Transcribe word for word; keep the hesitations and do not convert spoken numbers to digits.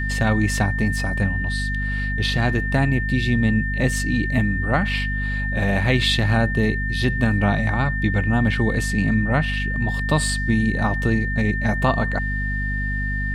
يساوي ساعتين ساعتين ونص. الشهادة الثانية بتيجي من إس إي إم Rush. آه هاي الشهادة جدا رائعة ببرنامج هو إس إي إم Rush، مختص بإعطائك